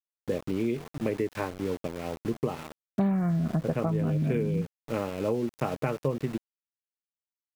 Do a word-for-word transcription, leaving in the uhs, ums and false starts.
แบบนี้ไม่ได้ทางเดียวกับเราหรือเปล่าถ้าทำอย่างนั้นคืออ่าแล้วสารตั้งต้นที่ดี